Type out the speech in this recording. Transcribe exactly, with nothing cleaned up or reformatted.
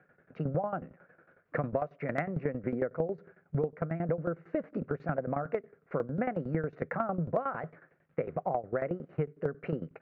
twenty-one. Combustion engine vehicles will command over fifty percent of the market for many years to come, but they've already hit their peak.